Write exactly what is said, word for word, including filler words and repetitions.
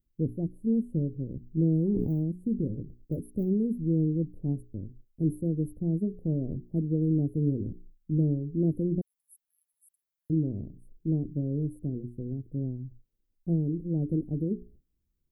Reflection assured her, knowing all she did, that Stanley's will would prosper, and so this cause of quarrel had really nothing in it. No, nothing but morals, not very astonishing after all. And, like an ugly